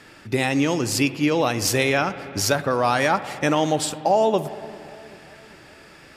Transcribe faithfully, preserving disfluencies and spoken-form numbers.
Daniel, Ezekiel, Isaiah, Zechariah, and almost all of